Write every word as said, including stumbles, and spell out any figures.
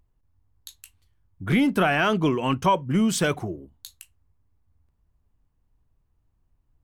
Green triangle on top blue circle.